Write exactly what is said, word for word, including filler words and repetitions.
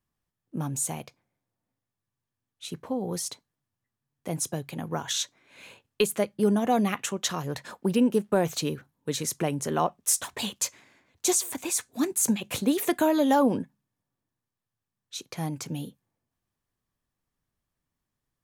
Mum said. She paused, then spoke in a rush. It's that you're not our natural child. We didn't give birth to you, which explains a lot. Stop it. Just for this once, Mick, leave the girl alone. She turned to me.